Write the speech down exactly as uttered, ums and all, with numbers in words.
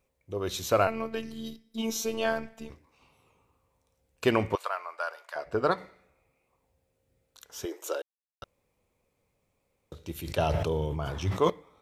dove ci saranno degli insegnanti che non potranno andare in cattedra senza il certificato magico,